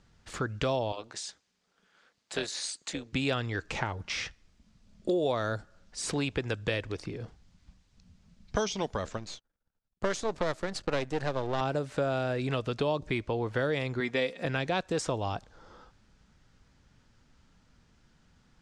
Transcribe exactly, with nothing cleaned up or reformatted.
for dogs to to be on your couch or sleep in the bed with you? Personal preference. Personal preference, but I did have a lot of, uh, you know, the dog people were very angry. They and I got this a lot.